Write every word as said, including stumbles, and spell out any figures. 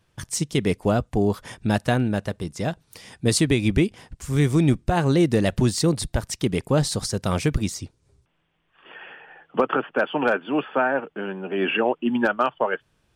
Parti québécois pour Matane Matapédia. Monsieur Bérubé, pouvez-vous nous parler de la position du Parti québécois sur cet enjeu précis? Votre station de radio sert une région éminemment forestière